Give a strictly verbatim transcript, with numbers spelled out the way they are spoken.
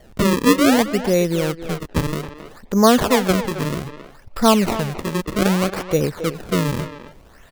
From the evening of the day the old prince died, the marshal went to him, promising to return next day for the funeral.